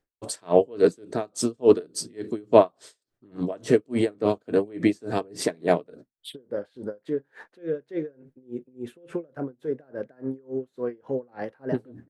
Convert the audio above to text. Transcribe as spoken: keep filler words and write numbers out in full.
潮或者是他之后的职业规划嗯，完全不一样的话，可能未必是他们想要的。是的，是的，就这个这个你你说出了他们最大的担忧，所以后来他两个人